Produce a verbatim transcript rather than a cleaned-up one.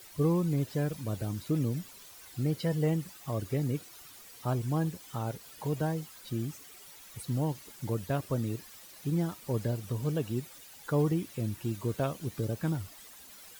Pro Nature Badam Sunum, Natureland Organics Almond ᱟᱨ ᱠᱳᱫᱟᱭ ᱪᱤᱡ ᱥᱢᱳᱠᱰ ᱜᱳᱰᱰᱟ ᱯᱚᱱᱤᱨ ᱤᱧᱟᱜ ᱚᱰᱟᱨ ᱫᱚᱦᱚ ᱞᱟᱹᱜᱤᱫ ᱠᱟᱹᱣᱰᱤ ᱮᱢ ᱠᱤ ᱜᱚᱴᱟ ᱩᱛᱟᱹᱨ ᱟᱠᱟᱱᱟ ?